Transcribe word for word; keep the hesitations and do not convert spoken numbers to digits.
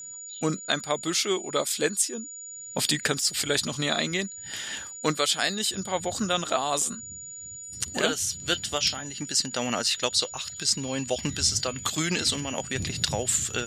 und ein paar Büsche oder Pflänzchen. Auf die kannst du vielleicht noch näher eingehen. Und wahrscheinlich in ein paar Wochen dann Rasen. Oder? Ja, das wird wahrscheinlich ein bisschen dauern. Also ich glaube so acht bis neun Wochen, bis es dann grün ist und man auch wirklich drauf äh,